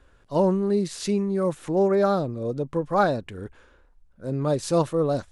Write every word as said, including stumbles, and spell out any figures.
Only Signor Floriano, the proprietor, and myself are left.